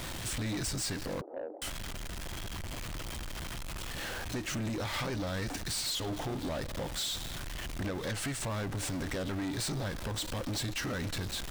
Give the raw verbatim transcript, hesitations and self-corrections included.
Flea is a symbol. Literally a highlight is a so-called lightbox. Below every file within the gallery is a lightbox button situated.